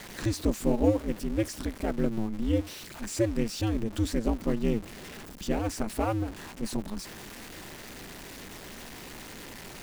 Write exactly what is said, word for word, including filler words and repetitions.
Cristoforo est inextricablement liée à celle des siens et de tous ses employés. Pia, sa femme, et son principal